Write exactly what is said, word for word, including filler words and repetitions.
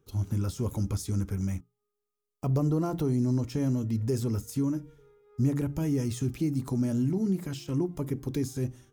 nella sua compassione per me. Abbandonato in un oceano di desolazione, mi aggrappai ai suoi piedi come all'unica scialuppa che potesse